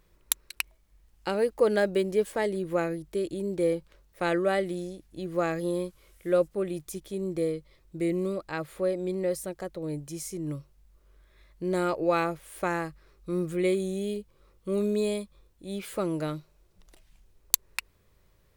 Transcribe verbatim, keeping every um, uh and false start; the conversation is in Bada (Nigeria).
Ari kona bendie fali ivoirité inde falloili ivoirien leur politique inde benou après mille neuf cent quatre-vingt-dix non na wa fa mvleyi wumie ifangan